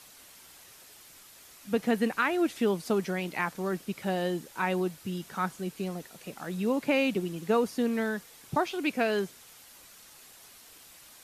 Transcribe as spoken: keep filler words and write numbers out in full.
Because then I would feel so drained afterwards because I would be constantly feeling like, okay, are you okay? Do we need to go sooner? Partially because